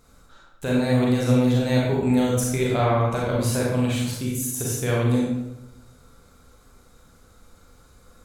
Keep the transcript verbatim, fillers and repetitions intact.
Ten je hodně zaměřený jako umělecky a tak, aby se jako nešlo z té cesty a hodně